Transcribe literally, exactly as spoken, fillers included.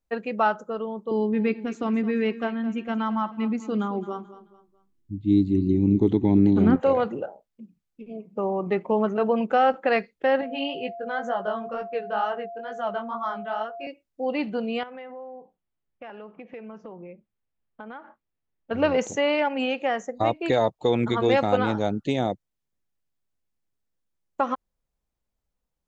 की बात करूं तो विवेक स्वामी विवेकानंद जी का नाम आपने भी सुना होगा। जी जी जी, उनको तो कौन नहीं है ना। जानता तो है। मतलब तो देखो मतलब उनका करेक्टर ही इतना ज्यादा, उनका किरदार इतना ज्यादा महान रहा कि पूरी दुनिया में वो कह लो कि फेमस हो गए, है ना। मतलब वो तो इससे हम ये कह सकते हैं आप कि क्या, आपका उनकी कोई हमें अपना कहानियां जानती हैं आप? कहा